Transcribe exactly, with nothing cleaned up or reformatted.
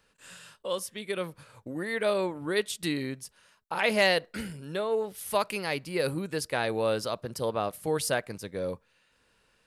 Well, speaking of weirdo rich dudes, I had no fucking idea who this guy was up until about four seconds ago.